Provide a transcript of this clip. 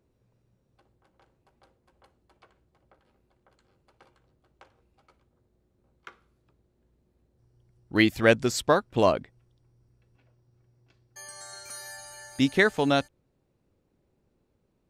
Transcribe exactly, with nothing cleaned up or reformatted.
Rethread the spark plug. Be careful not